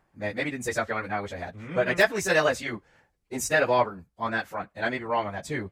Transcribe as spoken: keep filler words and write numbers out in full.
Maybe didn't say South Carolina, but now I wish I had. Mm. But I definitely said L S U instead of Auburn on that front, and I may be wrong on that too.